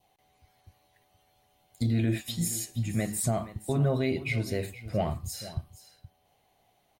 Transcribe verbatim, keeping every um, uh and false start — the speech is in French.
Il est le fils du médecin Honoré Joseph Pointe.